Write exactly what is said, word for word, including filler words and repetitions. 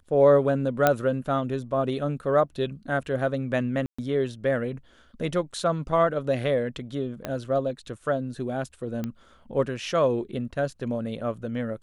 For when the brethren found his body uncorrupted, after having been many years buried, they took some part of the hair to give as relics to friends who asked for them, or to show in testimony of the miracle.